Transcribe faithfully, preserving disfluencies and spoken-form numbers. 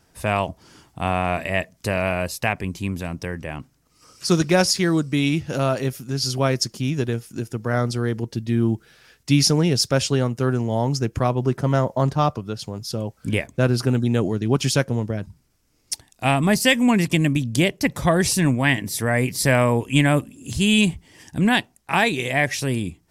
foul uh, at uh, stopping teams on third down. So the guess here would be, uh, if this is why it's a key, that if, if the Browns are able to do decently, especially on third and longs, they probably come out on top of this one. So yeah, that is going to be noteworthy. What's your second one, Brad? Uh, my second one is going to be get to Carson Wentz, right? So, you know, he, I'm not, I actually